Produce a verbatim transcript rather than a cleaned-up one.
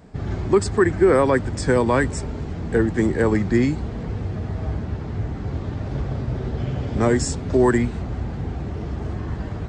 Looks pretty good. I like the tail lights, everything L E D. Nice, sporty.